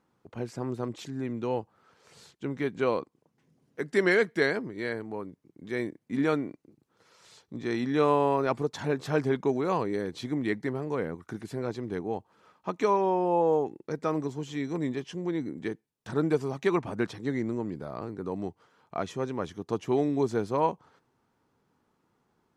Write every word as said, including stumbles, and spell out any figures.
팔삼삼칠 님도 좀 이렇게 저 액땜이에요, 액땜. 예, 뭐 이제 일 년 이제 일 년에 앞으로 잘 잘 될 거고요. 예, 지금 액땜 한 거예요. 그렇게 생각하시면 되고 합격했다는 그 소식은 이제 충분히 이제 다른 데서 합격을 받을 자격이 있는 겁니다. 그러니까 너무 아쉬워하지 마시고 더 좋은 곳에서